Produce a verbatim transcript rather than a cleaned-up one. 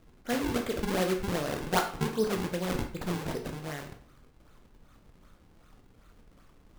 Don't look at the lowest low, that people think the way to become better than them.